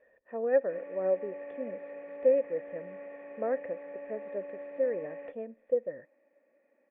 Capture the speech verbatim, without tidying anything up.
However, while these kings stayed with him, Marcus, the president of Syria, came thither.